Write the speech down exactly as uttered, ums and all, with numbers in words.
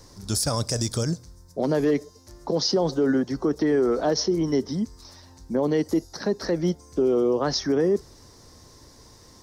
de faire un cas d'école ? On avait conscience de le, du côté euh, assez inédit, mais on a été très très vite euh, rassurés